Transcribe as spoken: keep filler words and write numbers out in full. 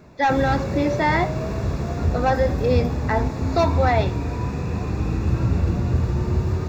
Domino's Pizza was in a subway.